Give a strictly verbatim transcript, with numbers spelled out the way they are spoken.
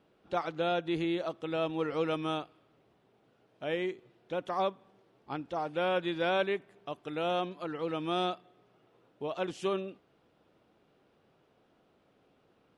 تعداده أقلام العلماء، أي تتعب عن تعداد ذلك أقلام العلماء وألسن